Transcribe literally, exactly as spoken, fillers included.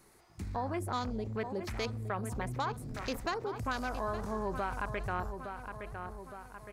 Always On Liquid Lipstick from Smashbox. It's back with primer or jojoba apricot.